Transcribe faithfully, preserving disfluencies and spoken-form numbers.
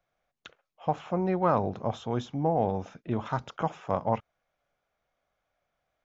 Hoffwn i weld os oes modd i'w hatgoffa o'r